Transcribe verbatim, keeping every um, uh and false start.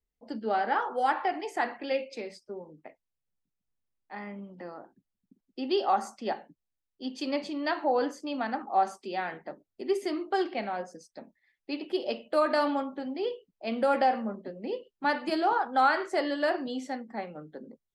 ద్వారా వాటర్ ని సర్క్యులేట్ చేస్తూ ఉంటాయి. అండ్ ఇది ఆస్టియా. ఈ చిన్న చిన్న హోల్స్ ని మనం ఆస్టియా అంటాం. ఇది సింపుల్ కెనాల్ సిస్టమ్. వీటికి ఎక్టోడర్మ్ ఉంటుంది, ఎండోడర్మ్ ఉంటుంది, మధ్యలో నాన్ సెల్యులర్ మీసెన్కైమ్ ఉంటుంది.